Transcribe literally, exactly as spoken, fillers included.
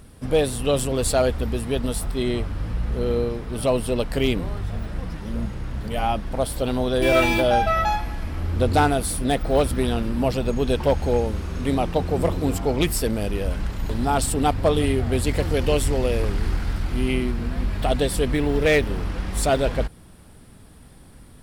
Bez dozvole Saveta bezbjednosti zauzela Krim. Ja prosto ne mogu da vjerujem da, da danas neko ozbiljan može da bude toko, da ima toko vrhunskog licemerja. Nas su napali bez ikakve dozvole i tada je sve bilo u redu. Sada kad